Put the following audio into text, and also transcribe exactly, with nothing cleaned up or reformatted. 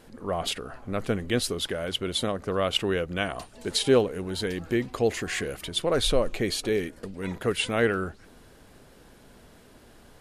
roster. Nothing against those guys, but it's not like the roster we have now. But still, it was a big culture shift. It's what I saw at K-State when Coach Snyder